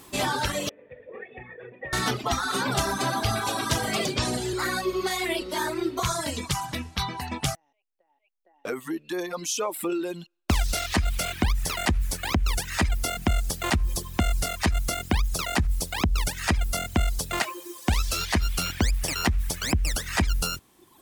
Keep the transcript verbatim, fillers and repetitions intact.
American boy. Every day I'm shuffling.